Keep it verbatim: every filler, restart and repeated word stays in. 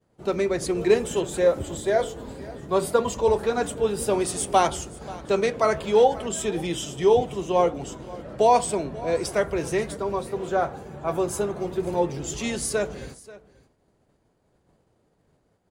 Também vai ser um grande sucesso. Nós estamos colocando à disposição esse espaço também para que outros serviços de outros órgãos possam é, estar presentes. Então nós estamos já avançando com o Tribunal de Justiça.